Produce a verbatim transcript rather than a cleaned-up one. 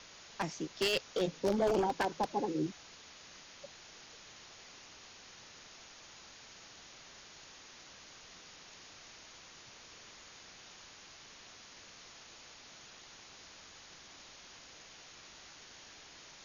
Así que es como una carta para mí.